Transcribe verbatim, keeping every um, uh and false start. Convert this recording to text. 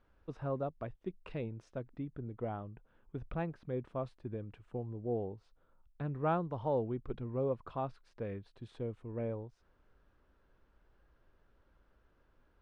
was held up by thick canes stuck deep in the ground, with planks made fast to them to form the walls, and round the whole we put a row of cask staves to serve for rails.